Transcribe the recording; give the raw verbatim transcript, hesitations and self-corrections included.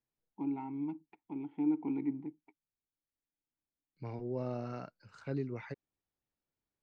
ولا عمك ولا خالك ولا جدك؟ ما هو الخال الوحيد